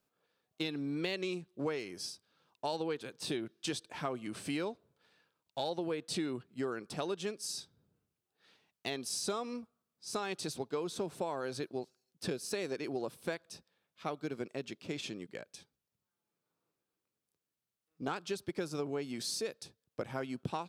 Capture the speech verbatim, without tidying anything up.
in many ways, all the way to, to just how you feel, all the way to your intelligence. And some scientists will go so far as it will to say that it will affect how good of an education you get. Not just because of the way you sit, but how you po-